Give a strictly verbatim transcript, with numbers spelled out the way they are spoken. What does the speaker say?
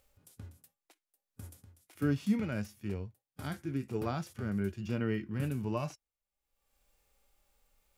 For a humanized field, activate the last parameter to generate random velocity.